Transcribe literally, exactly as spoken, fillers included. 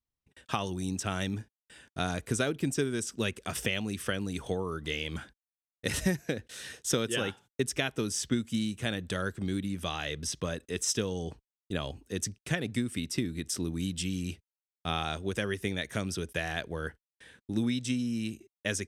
Halloween time, because uh, I would consider this like a family-friendly horror game. So it's yeah. like it's got those spooky, kind of dark, moody vibes, but it's still, you know, it's kind of goofy too. It's Luigi uh, with everything that comes with that, where Luigi as a